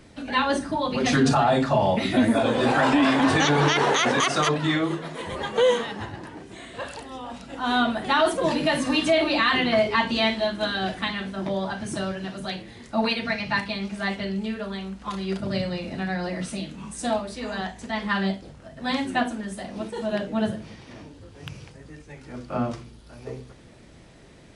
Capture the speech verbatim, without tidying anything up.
That was cool. Because what's your tie like... called? I got a different name too. Is it so cute? Um, that was cool because we did, we added it at the end of the, kind of the whole episode, and it was like a way to bring it back in because I'd been noodling on the ukulele in an earlier scene. So to uh, to then have it, Lance got something to say. What's, what, what is it? I did think of, um, I think